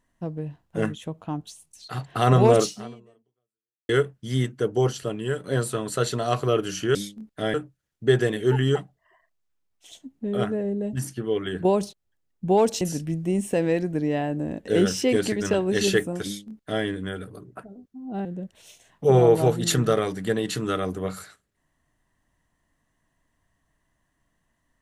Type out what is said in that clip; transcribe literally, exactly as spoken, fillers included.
Tabii Heh, tabii çok kampçıdır. ha- hanımlar Borç diyor, Yiğit de borçlanıyor. En son saçına aklar düşüyor. Yani bedeni ölüyor. Heh, öyle öyle. mis gibi oluyor. Borç borç nedir? Bildiğin severidir yani. Evet, Eşek gibi gerçekten çalışırsın. eşektir. Aynen öyle vallahi. Öyle. Of of, Vallahi içim billahi. daraldı. Gene içim daraldı bak.